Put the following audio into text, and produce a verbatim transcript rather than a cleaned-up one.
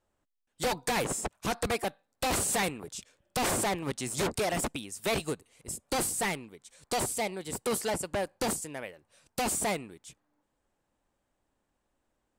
Yo guys, how to make a toast sandwich. Toast sandwich is U K recipe, is very good. It's toast sandwich. Toast sandwich is two slices of bread, toast in the middle. Toast sandwich.